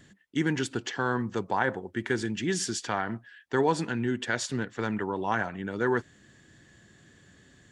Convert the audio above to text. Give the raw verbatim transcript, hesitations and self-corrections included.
even just the term the Bible, because in Jesus's time, there wasn't a New Testament for them to rely on. You know, there were